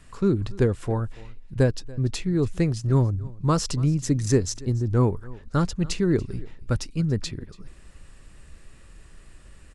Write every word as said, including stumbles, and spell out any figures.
Conclude, therefore, that material things known must needs exist in the knower, not materially, but immaterially.